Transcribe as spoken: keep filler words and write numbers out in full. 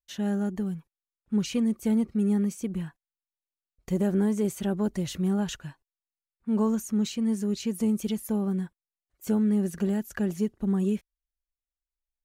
Большая ладонь. Мужчина тянет меня на себя. «Ты давно здесь работаешь, милашка?» Голос мужчины звучит заинтересованно. Тёмный взгляд скользит по моей